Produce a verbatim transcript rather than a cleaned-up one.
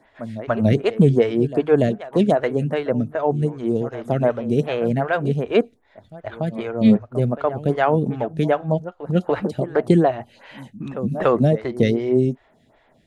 Mình nghĩ ít như vậy, kiểu như là kéo dài thời gian thi là mình phải ôn thi nhiều, thì sau này bạn nghỉ hè năm đó nghỉ hè ít đã khó chịu rồi. Nhưng mà có một cái dấu một cái dấu mốc rất quan trọng, đó chính là thường á thì chị